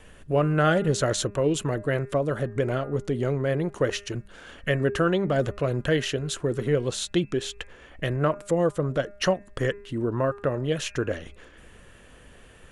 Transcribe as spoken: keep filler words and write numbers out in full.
One night, as I suppose, my grandfather had been out with the young man in question, and returning by the plantations where the hill is steepest, and not far from that chalk pit you remarked on yesterday.